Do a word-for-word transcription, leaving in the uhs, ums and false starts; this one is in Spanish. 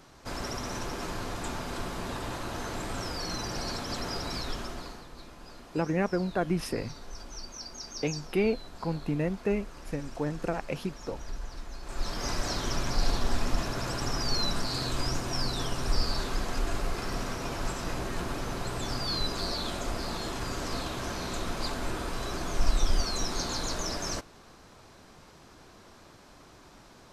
La primera pregunta dice, ¿en qué continente se encuentra Egipto?